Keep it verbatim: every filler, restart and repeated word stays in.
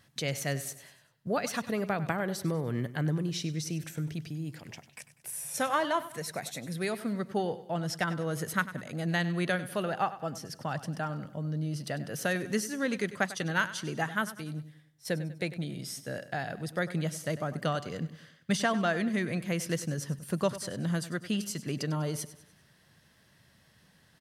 Jay says, what is happening about Baroness Moan and the money she received from P P E contracts? So I love this question because we often report on a scandal as it's happening and then we don't follow it up once it's quietened down on the news agenda. So this is a really good question, and actually there has been some big news that uh, was broken yesterday by The Guardian. Michelle Mone, who, in case listeners have forgotten, has repeatedly denies